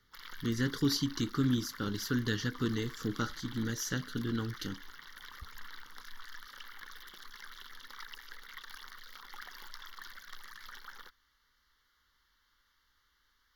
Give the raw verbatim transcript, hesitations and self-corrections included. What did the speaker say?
Les atrocités commises par les soldats japonais font partie du massacre de Nankin.